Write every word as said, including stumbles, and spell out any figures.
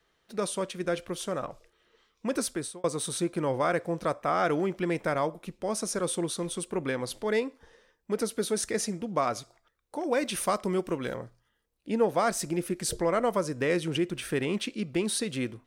da sua atividade profissional. Muitas pessoas associam que inovar é contratar ou implementar algo que possa ser a solução dos seus problemas, porém, muitas pessoas esquecem do básico. Qual é de fato o meu problema? Inovar significa explorar novas ideias de um jeito diferente e bem-sucedido.